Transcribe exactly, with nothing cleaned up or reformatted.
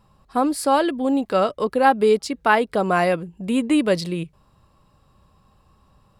हम शॉल बुनि कऽ ओकरा बेचि पाइ कमायब, दीदी बजलीह।